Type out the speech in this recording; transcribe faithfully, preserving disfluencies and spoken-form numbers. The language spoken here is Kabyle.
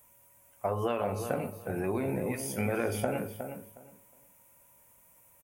Aẓar-nsen d win yessemrasen